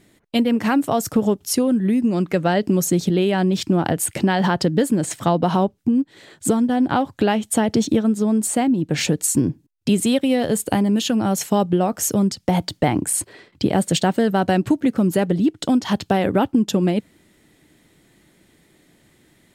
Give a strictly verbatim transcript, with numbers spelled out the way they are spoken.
In dem Kampf aus Korruption, Lügen und Gewalt muss sich Lea nicht nur als knallharte Businessfrau behaupten, sondern auch gleichzeitig ihren Sohn Sammy beschützen. Die Serie ist eine Mischung aus Four Blocks und Bad Banks. Die erste Staffel war beim Publikum sehr beliebt und hat bei Rotten Tomatoes